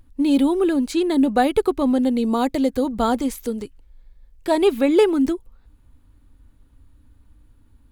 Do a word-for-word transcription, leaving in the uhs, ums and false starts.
నీ రూములోంచి నన్ను బయటకు పొమ్మన్న నీ మాటలతో బాధేస్తుంది, కానీ వెళ్ళే ముందు